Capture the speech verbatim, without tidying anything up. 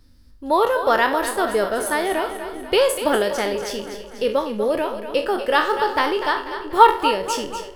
ମୋର ପରାମର୍ଶ ବ୍ୟବସାୟର ବେଶ୍ ଭଲ ଚାଲିଛି ଏବଂ ମୋର ଏକ ଗ୍ରାହକ ତାଲିକା ଭର୍ତ୍ତି ଅଛି।